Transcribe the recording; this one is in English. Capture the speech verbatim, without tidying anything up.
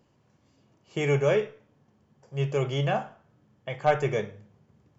Hirudoid Neutrogena and Cartigain